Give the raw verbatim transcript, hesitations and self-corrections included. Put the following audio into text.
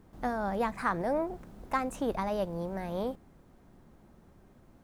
เอออยากถามเรื่องการฉีดอะไรอย่างนี้ไหม